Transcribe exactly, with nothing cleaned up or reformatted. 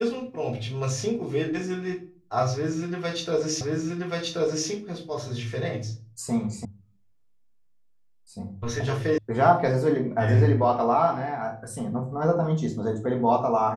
mesmo prompt umas cinco vezes, ele, às vezes ele vai te trazer, às vezes ele vai te trazer cinco respostas diferentes. Sim, sim. Sim. Você já fez? Já, porque às vezes ele, às vezes ele bota lá, né? Assim, não, não é exatamente isso, mas é, tipo, ele bota lá